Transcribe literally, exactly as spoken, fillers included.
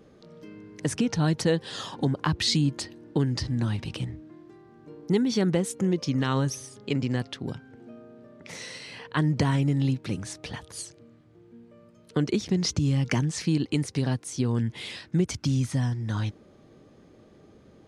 Es geht heute um Abschied und Neubeginn. Nimm mich am besten mit hinaus in die Natur. An deinen Lieblingsplatz. Und ich wünsche dir ganz viel Inspiration mit dieser neuen